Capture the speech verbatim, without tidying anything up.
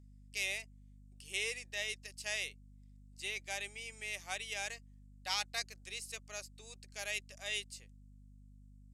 के घेर दैत छै, जे गर्मी में हरियर टाटक दृश्य प्रस्तुत करैत अछि।